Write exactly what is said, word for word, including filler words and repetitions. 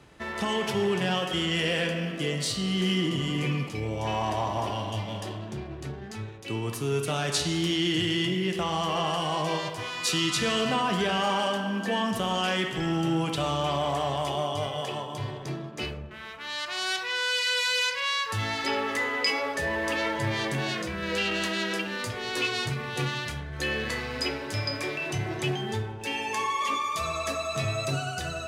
透出了点点星光，独自在祈祷，祈求那阳光再普照。